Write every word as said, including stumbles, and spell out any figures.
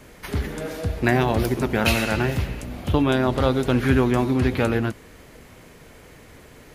नया हॉल है, कितना प्यारा लग रहा है ना ये। तो मैं यहाँ पर आके कंफ्यूज हो गया हूँ कि मुझे क्या लेना।